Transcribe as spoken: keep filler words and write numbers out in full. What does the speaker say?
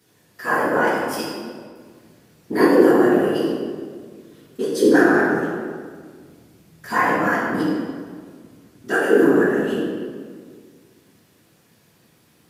会話いち、何が悪い？いちが悪い。会話に、どれが悪い？